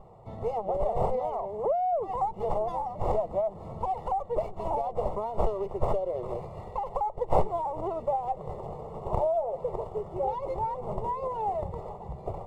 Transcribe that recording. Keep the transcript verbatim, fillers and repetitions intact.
Damn, what the hell? Woo! Yeah, go. I hope it's hey, just drive to the front so we can stutter in this. I hope it's not real bad. Oh! You guys run slower!